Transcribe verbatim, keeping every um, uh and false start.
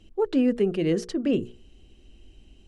What do you think it is to be?